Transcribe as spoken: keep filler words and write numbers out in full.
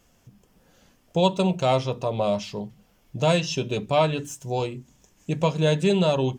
Потым кажа Тамашу: «Дай сюды палец твой і паглядзі на рукі